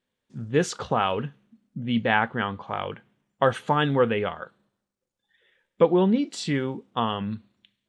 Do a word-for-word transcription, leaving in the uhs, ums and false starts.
this cloud, the background cloud, are fine where they are. But we'll need to um,